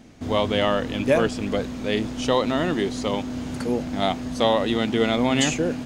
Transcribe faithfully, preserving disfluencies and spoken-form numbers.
well they are in yeah. person, but they show it in our interviews. So cool. Uh, so you want to do another one here? Sure.